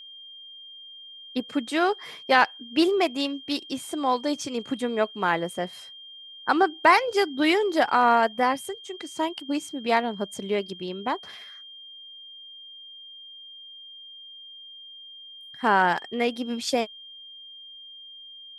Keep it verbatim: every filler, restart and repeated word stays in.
İpucu ya bilmediğim bir isim olduğu için ipucum yok maalesef. Ama bence duyunca aa dersin çünkü sanki bu ismi bir yerden hatırlıyor gibiyim ben. Ha ne gibi bir şey